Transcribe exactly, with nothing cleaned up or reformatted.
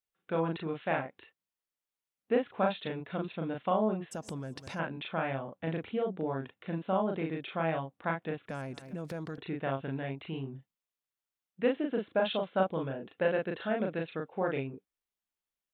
go into effect? This question comes from the following Supplement Patent Trial and Appeal Board Consolidated Trial Practice Guide, November two thousand nineteen. This is a special supplement that at the time of this recording